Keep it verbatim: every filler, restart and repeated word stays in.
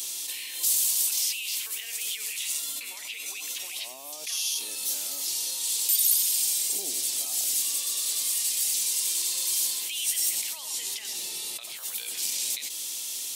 Seized from enemy unit. Marking weak point. Oh shit, now. Oh god. These is control system. Affirmative.